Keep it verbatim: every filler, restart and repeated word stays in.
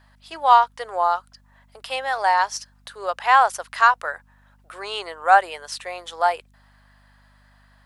He walked and walked, and came at last to a palace of copper, green and ruddy in the strange light.